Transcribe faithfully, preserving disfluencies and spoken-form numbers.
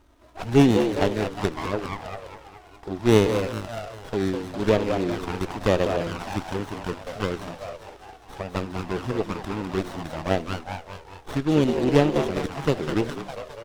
늘 단련된다고 그게 그 우량이 공부자라고 하는 그런 상당 정도 회복을 두는 데 있습니다만 지금은 우량도 공부자들이